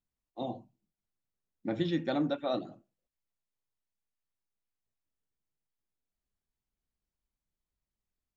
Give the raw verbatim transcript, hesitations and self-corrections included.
اه، مفيش الكلام ده فعلا.